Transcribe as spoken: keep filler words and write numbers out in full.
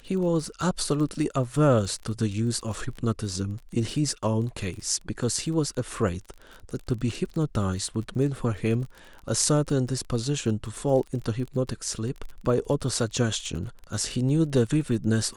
He was absolutely averse to the use of hypnotism in his own case because he was afraid that to be hypnotized would mean for him a certain disposition to fall into hypnotic sleep by autosuggestion, as he knew the vividness